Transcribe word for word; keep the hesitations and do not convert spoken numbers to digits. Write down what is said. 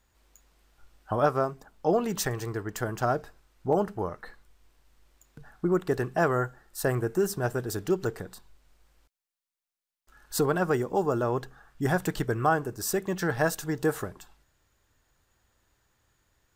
However, only changing the return type won't work. We would get an error saying that this method is a duplicate. So whenever you overload, you have to keep in mind that the signature has to be different.